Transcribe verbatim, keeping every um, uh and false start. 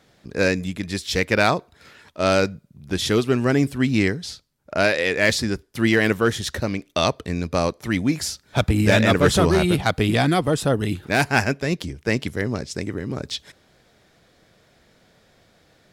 and you can just check it out. Uh, the show's been running three years. Uh, it, actually, the three-year anniversary is coming up in about three weeks. Happy that anniversary! anniversary happy anniversary! Thank you, thank you very much, thank you very much.